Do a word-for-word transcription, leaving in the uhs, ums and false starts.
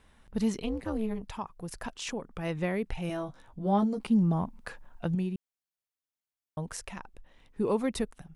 But his incoherent talk was cut short by a very pale, wan-looking monk of medium monk's cap, who overtook them,